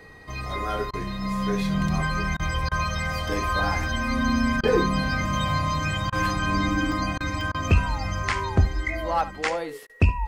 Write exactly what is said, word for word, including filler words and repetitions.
Automatically efficient, humble. Stay fine. Hey. Lot boys.